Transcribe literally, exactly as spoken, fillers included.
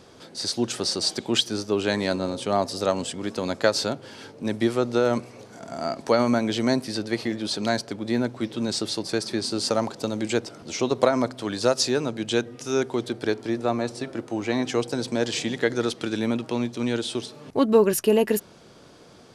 се случва с текущите задължения на Националната здравноосигурителна каса, не бива да поемаме ангажименти за две хиляди и осемнадесета година, които не са в съответствие с рамката на бюджета. Защо да правим актуализация на бюджет, който е приет преди два месеца и при положение, че още не сме решили как да разпределиме допълнителния ресурс? От Българския лекар